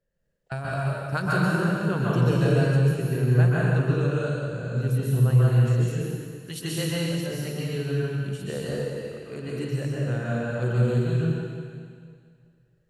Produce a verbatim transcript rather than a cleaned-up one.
Aaa, kanka bilmiyorum burada öğrenmek hissediyorum ben. Burada burada biliyorsun Alanya'da yaşıyoruz. İşte dede mesela geliyorum işte öyle dediler. Eee, öyle öyle.